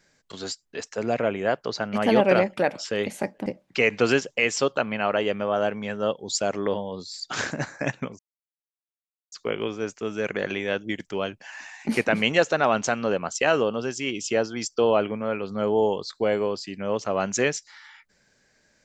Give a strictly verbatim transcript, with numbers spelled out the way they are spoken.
pues es, esta es la realidad, o sea, no Esta hay es la otra. realidad, claro, Sí. exacto. Sí. Que entonces eso también ahora ya me va a dar miedo usar los, los juegos estos de realidad virtual, que también ya están avanzando demasiado. No sé si, si has visto alguno de los nuevos juegos y nuevos avances,